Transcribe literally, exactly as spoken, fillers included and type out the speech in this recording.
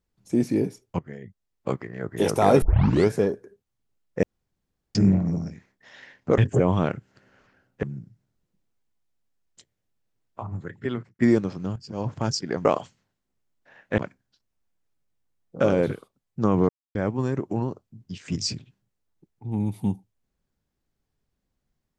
Sí, sí es. Ok, ok, ok, ok, Estaba ok. difícil ese. Mm, Correcto, vamos a ver. Em, Vamos a ver que lo que estoy pidiendo son demasiado fáciles, bro. Eh, bueno, A a ver. ver, no, pero voy a poner uno difícil. Ujú.